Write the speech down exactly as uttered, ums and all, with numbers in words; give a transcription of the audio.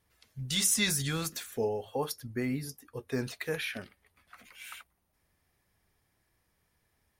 This is used for host-based authentication.